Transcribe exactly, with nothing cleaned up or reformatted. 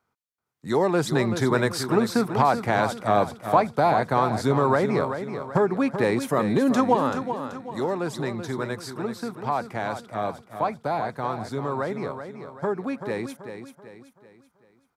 You're listening, You're listening to an exclusive, to an exclusive podcast, podcast of Fight, Fight Back, Back on Zoomer Radio. Radio. Heard weekdays from noon to one. You're listening to an exclusive podcast of Fight Back on Zoomer Radio. Heard weekdays.